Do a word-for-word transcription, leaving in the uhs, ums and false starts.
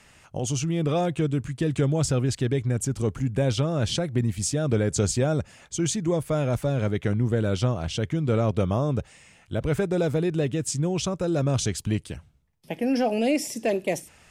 On se souviendra que depuis quelques mois, Service Québec n'attitre plus d'agents à chaque bénéficiaire de l'aide sociale. Ceux-ci doivent faire affaire avec un nouvel agent à chacune de leurs demandes. La préfète de la vallée de la Gatineau, Chantal Lamarche, explique. Fait qu'une journée, si tu as une question